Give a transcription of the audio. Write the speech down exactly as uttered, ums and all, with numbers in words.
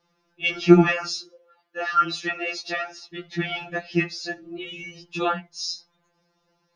In humans, the hamstring extends between the hips and knee joints.